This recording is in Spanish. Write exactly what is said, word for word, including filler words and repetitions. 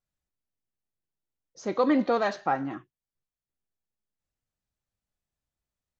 Se come en toda España.